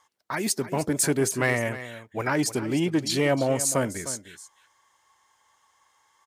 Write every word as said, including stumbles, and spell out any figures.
I used to bump into this man when I used to leave the gym on Sundays.